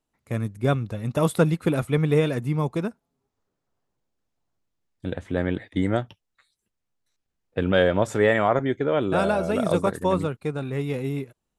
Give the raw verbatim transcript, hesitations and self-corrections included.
كانت جامدة. انت اصلا ليك في الافلام اللي هي القديمة وكده؟ الافلام القديمه الم- مصري يعني وعربي وكده لا لا، ولا زي لا ذا جاد قصدك اجنبي؟ فازر كده، اللي هي ايه،